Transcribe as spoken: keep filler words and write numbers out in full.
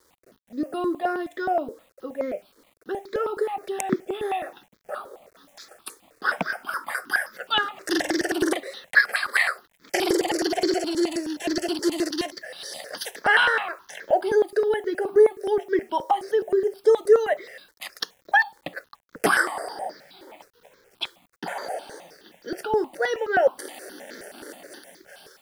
Go, guys, go! Okay. Let's go, Captain! Yeah! Ah! Okay, let's go in. They got reinforcements, but I think we can still do it. Let's go and flame them out.